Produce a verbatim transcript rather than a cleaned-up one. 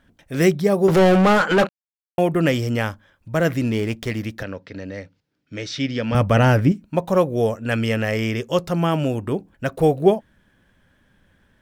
Thengia guthoma na maundu na ihenya, mbarathi nĩ ĩrĩ kĩririkano kĩnene. Meciria ma mbarathi makoragwo na mĩena ĩrĩ o ta ma mũndũ, na koguo